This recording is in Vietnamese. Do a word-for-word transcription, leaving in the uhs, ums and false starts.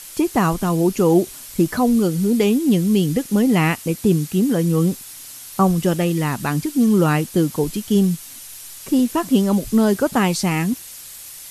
chế tạo tàu vũ trụ thì không ngừng hướng đến những miền đất mới lạ để tìm kiếm lợi nhuận. Ông cho đây là bản chất nhân loại từ cổ chí kim. Khi phát hiện ở một nơi có tài sản,